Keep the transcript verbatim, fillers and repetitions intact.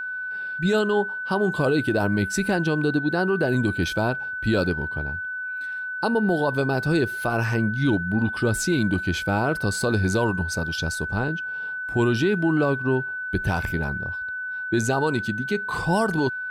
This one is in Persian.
بیان و همون کارهایی که در مکزیک انجام داده بودن رو در این دو کشور پیاده بکنن. اما مقاومت‌های فرهنگی و بوروکراسی این دو کشور تا سال هزار و نهصد و شصت و پنج پروژه بورلاگ رو به تأخیر انداخت. به زمانی که دیگه کارد با